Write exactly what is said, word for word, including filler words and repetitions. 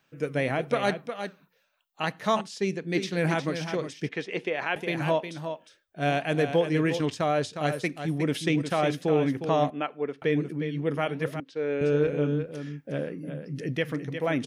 that they had. But I, but I, I can't see that Michelin had much choice, because if it had been hot, uh, and they bought the original tyres, I think you would have seen tyres falling apart, and that would have been you would have had a different, uh, um, uh, a different complaint.